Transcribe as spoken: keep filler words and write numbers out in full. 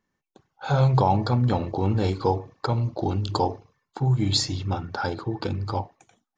香港金融管理局金管局呼籲市民提高警覺